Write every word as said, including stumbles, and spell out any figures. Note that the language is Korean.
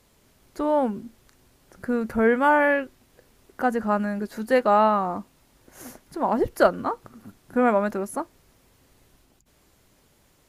좀 그 결말까지 가는 그 주제가 좀 아쉽지 않나? 그 말 마음에 들었어?